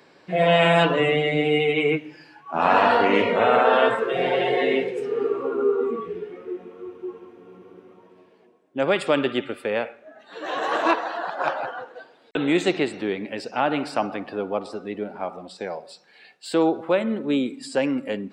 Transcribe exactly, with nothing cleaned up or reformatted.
Kelly, happy birthday to you. Now, which one did you prefer? The music is doing is adding something to the words that they don't have themselves. So when we sing in